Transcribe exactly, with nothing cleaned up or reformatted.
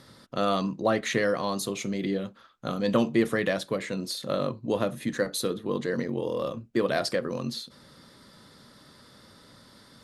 Um, like, share on social media, um, and don't be afraid to ask questions. Uh, we'll have a future episodes. Will Jeremy will uh, be able to ask everyone's